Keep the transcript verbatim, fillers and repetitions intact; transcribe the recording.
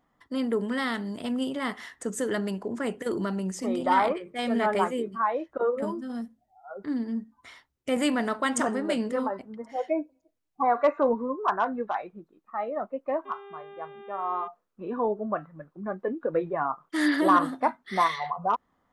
Nên đúng là em nghĩ là thực sự là mình cũng phải tự mà mình suy Thì nghĩ lại để đấy, cho xem là nên cái là chị gì thấy đúng cứ rồi. Ừm, ừm. Cái gì mà nó quan trọng với mình mình nhưng thôi. mà theo cái theo cái xu hướng mà nó như vậy thì chị thấy là cái kế hoạch mà dành cho nghỉ hưu của mình thì mình cũng nên tính từ bây giờ, làm cách nào mà nó